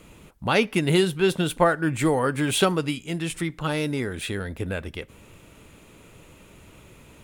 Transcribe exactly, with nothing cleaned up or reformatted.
Mike and his business partner, George, are some of the industry pioneers here in Connecticut.